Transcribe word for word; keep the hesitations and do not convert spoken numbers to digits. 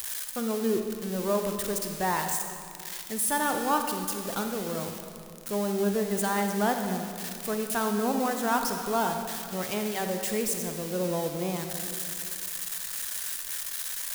from the lute in the robe of twisted bass, and set out walking through the underworld, going whither his eyes led him, for he found no more drops of blood, nor any other traces of the little old man.